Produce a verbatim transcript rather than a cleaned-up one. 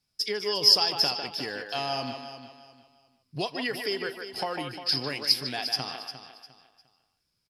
Here's a little side topic here. Um, what were your favorite party drinks from that time?